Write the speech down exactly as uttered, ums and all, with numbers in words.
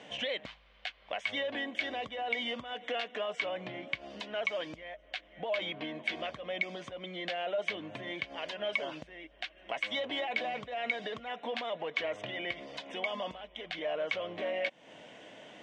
Straight. Kwasi binti na gali makaka sonye. Na sonye. Boy binti makamenu msemnyina la sonte. Adona sonte. Kwasi bi adada na de nakoma bocha skele. Tiwa mama ke biara songe.